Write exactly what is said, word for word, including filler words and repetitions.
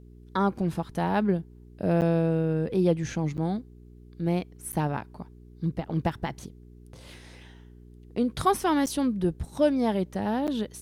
inconfortable euh, et il y a du changement, mais ça va, quoi. On perd, on perd pas pied. Une transformation de premier étage,